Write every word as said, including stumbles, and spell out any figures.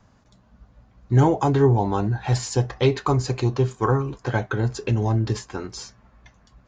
No other woman has set eight consecutive world records in one distance.